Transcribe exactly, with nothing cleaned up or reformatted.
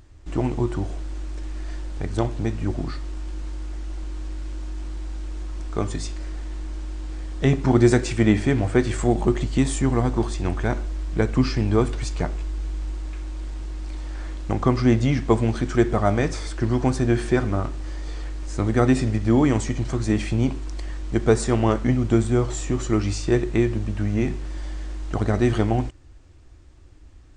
tourne autour. Par exemple, mettre du rouge. Comme ceci. Et pour désactiver l'effet, en fait, il faut recliquer sur le raccourci. Donc là, la touche Windows plus K. Donc comme je vous l'ai dit, je ne vais pas vous montrer tous les paramètres. Ce que je vous conseille de faire, ben, c'est de regarder cette vidéo et ensuite, une fois que vous avez fini, de passer au moins une ou deux heures sur ce logiciel et de bidouiller, de regarder vraiment